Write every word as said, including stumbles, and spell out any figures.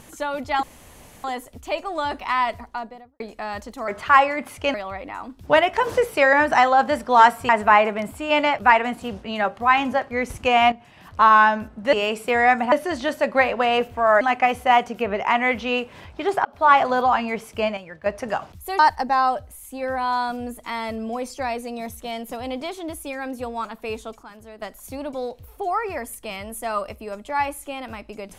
So jealous. Take a look at a bit of a uh, tutorial. Tired skin right now. When it comes to serums, I love this Glossy. It has vitamin C in it. Vitamin C, you know, brightens up your skin. Um, the A serum, this is just a great way for, like I said, to give it energy. You just apply a little on your skin and you're good to go. So about serums and moisturizing your skin. So in addition to serums, you'll want a facial cleanser that's suitable for your skin. So if you have dry skin, it might be good to